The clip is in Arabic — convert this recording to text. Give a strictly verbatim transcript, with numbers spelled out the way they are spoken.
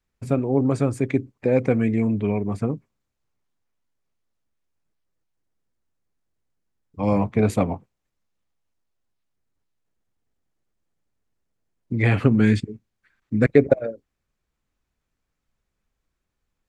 مثلا نقول مثلا سكة تلاتة مليون دولار مثلا. اه كده سبعة. جامد ماشي. ده كده.